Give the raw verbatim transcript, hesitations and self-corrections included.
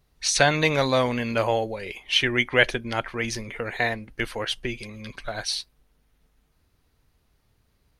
Standing alone in the hallway, she regretted not raising her hand before speaking in class.